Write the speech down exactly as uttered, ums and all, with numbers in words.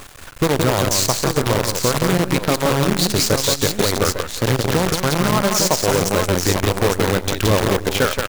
Little John suffered the most, for he had become unused to such stiff labor, and his joints were not as supple as they had been before he went to dwell with the church.